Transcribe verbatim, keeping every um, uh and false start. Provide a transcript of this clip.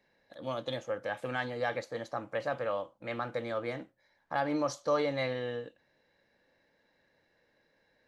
Bueno, he tenido suerte. Hace un año ya que estoy en esta empresa, pero me he mantenido bien. Ahora mismo estoy en el